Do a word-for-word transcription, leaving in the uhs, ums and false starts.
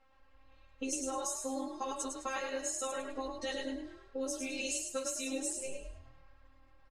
He saw small parts of fire soaring above Dylan, who was released posthumously.